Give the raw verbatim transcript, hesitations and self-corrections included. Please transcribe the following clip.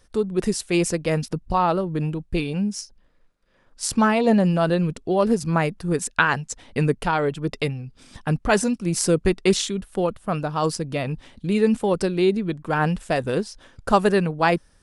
stood with his face against the parlour window panes, smiling and nodding with all his might to his aunt in the carriage within, and presently Sir Pitt issued forth from the house again, leading forth a lady with grand feathers, covered in a white